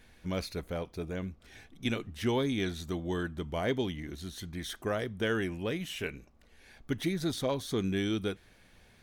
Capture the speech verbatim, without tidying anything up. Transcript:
must have felt to them. You know, joy is the word the Bible uses to describe their elation. But Jesus also knew that